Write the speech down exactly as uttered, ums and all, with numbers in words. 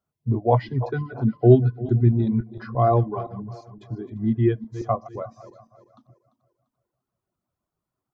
The Washington and Old Dominion Trail runs to the immediate southwest.